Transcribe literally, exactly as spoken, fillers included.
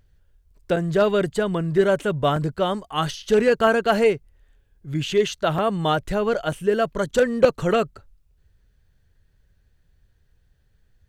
तंजावरच्या मंदिराचं बांधकाम आश्चर्यकारक आहे, विशेषतः माथ्यावर असलेला प्रचंड खडक.